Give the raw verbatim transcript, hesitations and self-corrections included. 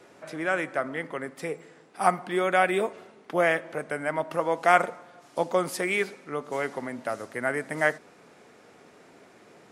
actividades y también con este amplio horario, pues pretendemos provocar o conseguir lo que os he comentado, que nadie tenga